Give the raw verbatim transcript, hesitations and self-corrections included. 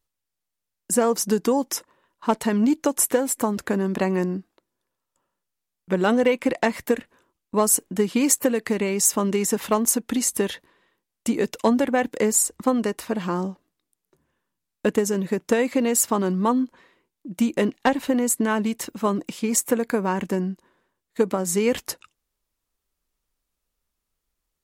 Zelfs de dood had hem niet tot stilstand kunnen brengen. Belangrijker echter was de geestelijke reis van deze Franse priester, die het onderwerp is van dit verhaal. Het is een getuigenis van een man die een erfenis naliet van geestelijke waarden, gebaseerd